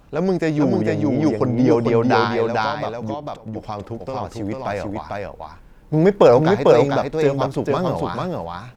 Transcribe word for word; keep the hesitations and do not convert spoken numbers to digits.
แล้วมึงจะอยู่มึงจะอยู่อยู่คนเดียวเดียวดายแล้วก็แบบอยู่ความทุกข์ตลอดชีวิตไปเหรอวะมึงไม่เปิดโอกาสให้ตัวเองแบบเจอความสุขบ้างเหรอวะ